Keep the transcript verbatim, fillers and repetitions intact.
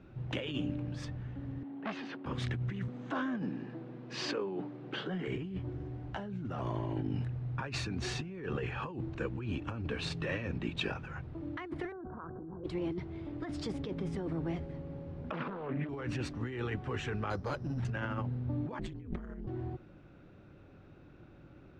Games. This is supposed to be fun. So play along. I sincerely hope that we understand each other. I'm through talking, Adrian. Let's just get this over with. Oh, you are just really pushing my buttons now. Watching you burn.